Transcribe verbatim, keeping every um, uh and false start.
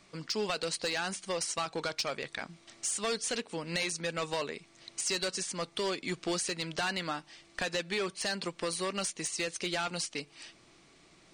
čuva dostojanstvo svakoga čovjeka. Svoju crkvu neizmjerno voli. Svjedoci smo to i u posljednjim danima kada je bio u centru pozornosti svjetske javnosti